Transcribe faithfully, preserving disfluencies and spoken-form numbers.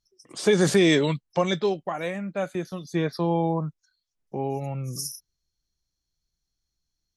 Sí, sí, sí, un, ponle tú cuarenta si es un, si es un, un